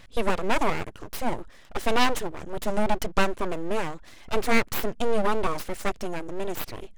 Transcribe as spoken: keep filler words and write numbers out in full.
He wrote another article, too, a financial one which alluded to Buntham and Mill, and dropped some innuendos reflecting on the ministry.